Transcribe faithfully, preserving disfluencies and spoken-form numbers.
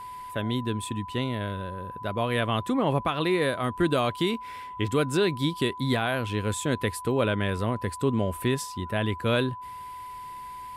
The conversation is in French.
Famille de M. Lupien euh, d'abord et avant tout, mais on va parler euh, un peu de hockey. Et je dois te dire, Guy, que hier, j'ai reçu un texto à la maison, un texto de mon fils. Il était à l'école.